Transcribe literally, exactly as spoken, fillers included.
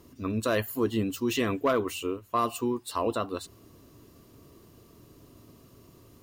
能在附近出现怪物时发出嘈杂的声音。